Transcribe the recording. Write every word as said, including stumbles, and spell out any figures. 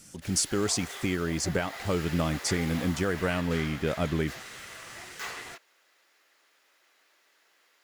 Conspiracy theories about COVID nineteen, and, and Jerry Brownlee, I believe,